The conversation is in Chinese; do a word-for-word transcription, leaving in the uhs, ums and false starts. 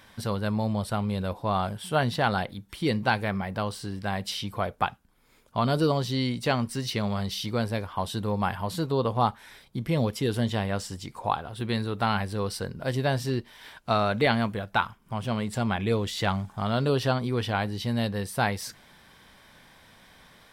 那时候我在 Momo 上面的话，算下来一片大概买到是大概七块半。好，那这东西像之前我们很习惯在好事多买，好事多的话一片我记得算下来要十几块了，所以变成说当然还是有省的，而且但是呃量要比较大，好像我们一次要买六箱，好，那六箱以我小孩子现在的 size